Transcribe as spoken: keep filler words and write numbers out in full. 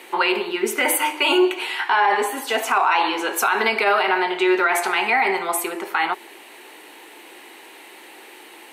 way to use this, I think. Uh, this is just how I use it. So I'm gonna go and I'm gonna do the rest of my hair and then we'll see what the final